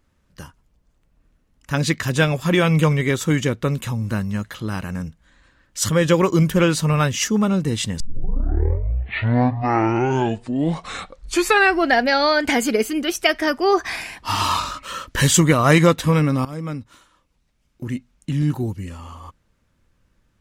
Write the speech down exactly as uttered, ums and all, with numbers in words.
당시 가장 화려한 경력의 소유자였던 경단녀 클라라는 사회적으로 은퇴를 선언한 슈만을 대신해서 뭐? 출산하고 나면 다시 레슨도 시작하고. 아, 뱃속에 아이가 태어나면 아이만 우리 일곱이야.